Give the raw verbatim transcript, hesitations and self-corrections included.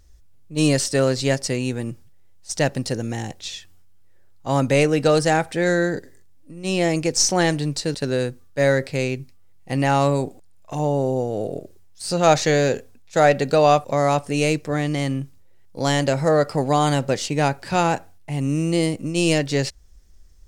Nia still is yet to even step into the match. Oh, and Bayley goes after Nia and gets slammed into to the barricade. And now, oh, Sasha tried to go off or off the apron and land a Hurricanrana, but she got caught. And Nia just